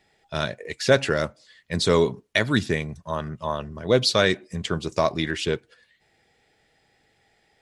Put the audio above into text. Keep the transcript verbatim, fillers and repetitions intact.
uh, et cetera. And so everything on, on my website in terms of thought leadership